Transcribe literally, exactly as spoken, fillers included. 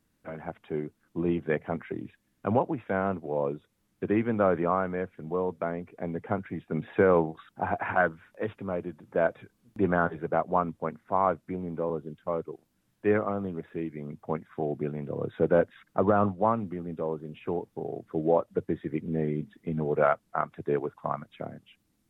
don't have to leave their countries. And what we found was that even though the I M F and World Bank and the countries themselves have estimated that the amount is about one point five billion dollars in total, they're only receiving zero point four billion dollars. So that's around one billion dollars in shortfall for what the Pacific needs in order um, to deal with climate change.